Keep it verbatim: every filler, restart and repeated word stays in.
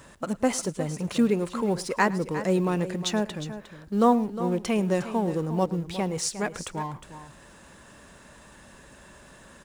but the best of them, including of course the admirable A minor concerto, long will retain their hold on the modern pianist's repertoire.